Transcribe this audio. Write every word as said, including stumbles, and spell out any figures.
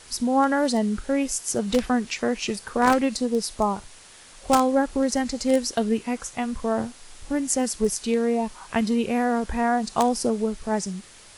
mourners and priests of different churches crowded to the spot, while representatives of the ex-emperor, Princess Wisteria, and the heir apparent also were present.